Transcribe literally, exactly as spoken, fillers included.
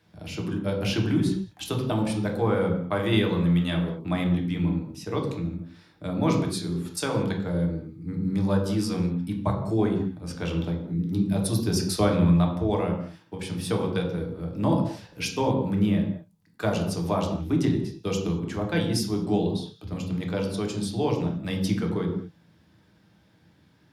ошиблю, ошиблюсь. Что-то там, в общем, такое повеяло на меня вот моим любимым Сироткиным. Может быть, в целом такая мелодизм и покой, скажем так, отсутствие сексуального напора, в общем, все вот это. Но что мне кажется важным выделить, то, что у чувака есть свой голос, потому что, мне кажется, очень сложно найти какой-то